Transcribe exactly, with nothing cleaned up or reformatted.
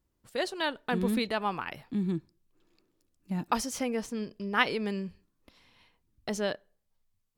professionel, og en mm-hmm. profil, der var mig. Mm-hmm. Ja. Og så tænkte jeg sådan, nej, men altså,